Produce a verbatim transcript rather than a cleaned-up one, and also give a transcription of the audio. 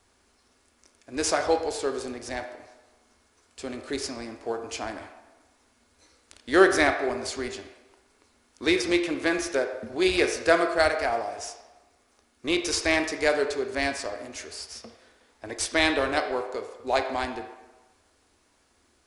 And this, I hope, will serve as an example to an increasingly important China. Your example in this region leaves me convinced that we, as democratic allies, need to stand together to advance our interests and expand our network of like-minded